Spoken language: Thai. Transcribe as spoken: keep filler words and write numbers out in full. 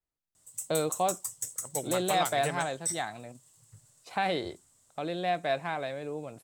เออเขาเล่นแร่แปรธาตุอะไรสักอย่างหนึ่งใช่เขาเล่นแร่แปรธาตุอะไรไม่รู้เหมือน